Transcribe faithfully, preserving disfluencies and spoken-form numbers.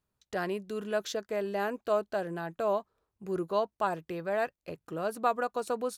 इश्टांनी दुर्लक्ष केल्ल्यान तो तरणाटो भुरगो पार्टेवेळार एकलोच बाबडो कसो बसलो.